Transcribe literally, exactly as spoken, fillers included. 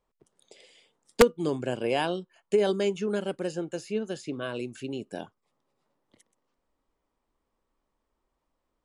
Tot nombre real té almenys una representació decimal infinita.